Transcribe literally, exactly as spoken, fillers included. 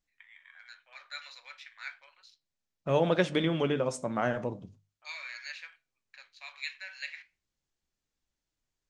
يعني الحوار ده ما ظبطش معايا خالص. هو ما جاش بين يوم وليله اصلا معايا برضه. اه يعني انا شايف كان صعب جدا، لكن